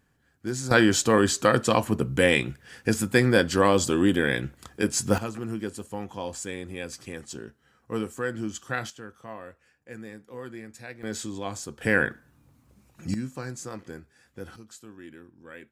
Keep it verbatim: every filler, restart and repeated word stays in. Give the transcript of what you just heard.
This is how your story starts off with a bang. It's the thing that draws the reader in. It's the husband who gets a phone call saying he has cancer, or the friend who's crashed their car, and the, or the antagonist who's lost a parent. You find something that hooks the reader right